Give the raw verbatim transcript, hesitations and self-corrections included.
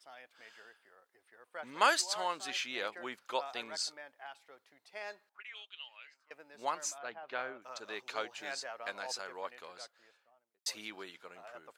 science major if you're if you're a freshman. Most times this year, major, we've got uh, things pretty organised. Once they go uh, to their coaches and they say, right, guys, it's here where you've got to improve.